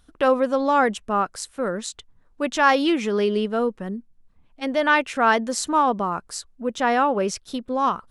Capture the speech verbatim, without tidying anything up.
over the large box first, which I usually leave open, and then I tried the small box, which I always keep locked.